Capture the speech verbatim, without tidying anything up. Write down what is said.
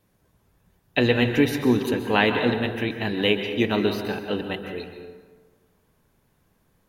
Elementary schools are Clyde Elementary and Lake Junaluska Elementary.